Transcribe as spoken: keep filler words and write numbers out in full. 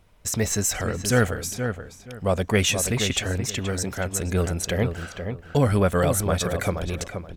dismisses her observers. Rather graciously, she turns to Rosencrantz and Guildenstern, or whoever else might have accompanied them.